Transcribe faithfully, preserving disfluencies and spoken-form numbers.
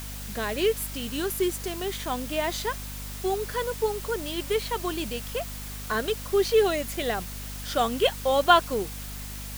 গাড়ির স্টিরিও সিস্টেমের সঙ্গে আসা পুঙ্খানুপুঙ্খ নির্দেশাবলী দেখে আমি খুশি হয়েছিলাম, সঙ্গে অবাকও!